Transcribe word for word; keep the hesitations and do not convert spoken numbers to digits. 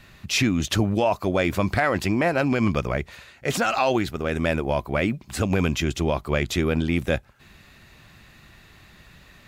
choose to walk away from parenting, men and women, by the way. It's not always, by the way, the men that walk away. Some women choose to walk away too and leave the